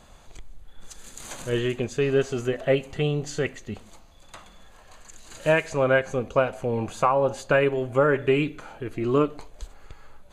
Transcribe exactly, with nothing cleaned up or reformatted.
As you can see, this is the eighteen sixty. Excellent, excellent platform. Solid, stable, very deep. If you look